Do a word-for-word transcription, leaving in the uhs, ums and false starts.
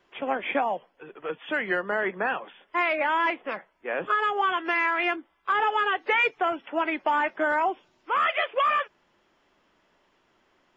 Killer show. Uh, but, sir, you're a married mouse. Hey, Eisner. Yes? I don't want to marry him. I don't want to date those twenty-five girls. I just want to